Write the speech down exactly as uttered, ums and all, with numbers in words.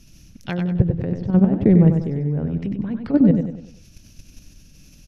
I remember the first time I drew my steering wheel, you think, my goodness,